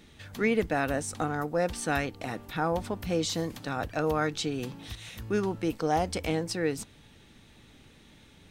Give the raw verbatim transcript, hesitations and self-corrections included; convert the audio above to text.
Read about us on our website at powerful patient dot org. We will be glad to answer as